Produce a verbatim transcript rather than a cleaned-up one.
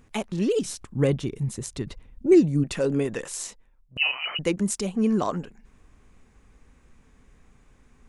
At least, Reggie insisted. Will you tell me this? They've been staying in London.